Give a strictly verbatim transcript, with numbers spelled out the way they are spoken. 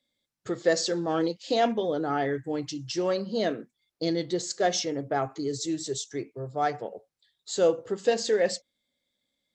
Professor Marnie Campbell and I are going to join him in a discussion about the Azusa Street revival. So Professor